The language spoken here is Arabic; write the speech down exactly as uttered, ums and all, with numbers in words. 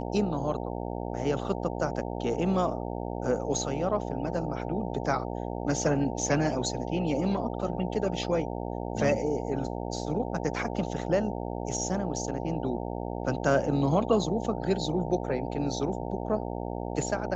إيه النهارده؟ ما هي الخطة بتاعتك يا إما آآ قصيّرة في المدى المحدود بتاع مثلًا سَنة أو سنتين، يا إما أكتر من كده بشوية. ف إمم. آآ الظروف هتتحكّم في خلال السَنة والسنتين دول، فأنت النهارده ظروفك غير ظروف بُكرة، يمكن الظروف بُكرة تساعدك